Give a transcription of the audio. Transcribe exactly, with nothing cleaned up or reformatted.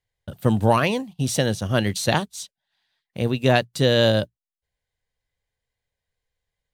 from Brian. He sent us one hundred sats. And we got uh,